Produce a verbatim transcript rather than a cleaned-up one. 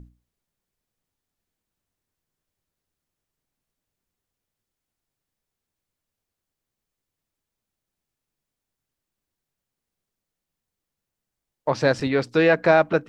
O sea, si yo estoy acá platicando